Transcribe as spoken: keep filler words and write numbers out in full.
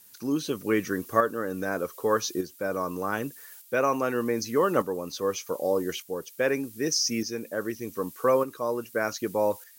exclusive wagering partner, and that, of course, is BetOnline. BetOnline remains your number one source for all your sports betting this season. Everything from pro and college basketball,